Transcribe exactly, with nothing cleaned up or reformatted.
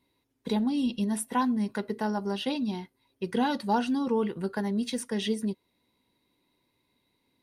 Прямые иностранные капиталовложения играют важную роль в экономической жизни.